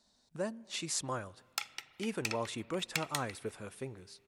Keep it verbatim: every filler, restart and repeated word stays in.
Then she smiled, even while she brushed her eyes with her fingers.